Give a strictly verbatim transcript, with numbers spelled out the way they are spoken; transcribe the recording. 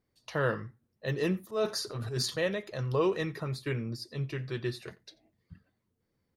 Term: An influx of Hispanic and low-income students entered the district.